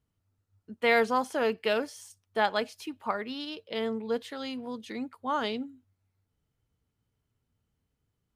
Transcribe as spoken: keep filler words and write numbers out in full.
There's also a ghost that likes to party and literally will drink wine.